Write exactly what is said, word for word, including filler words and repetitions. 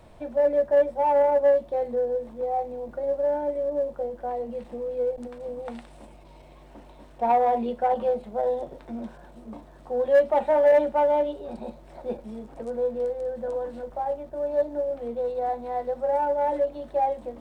Ипаликой савой келю, зянюкой вралюкой кальгитуену. Tavallika kesva kuului pasalei pavari. Tuli liuta varma kaikki tuojen nuumire ja näille braavaillekin kälket.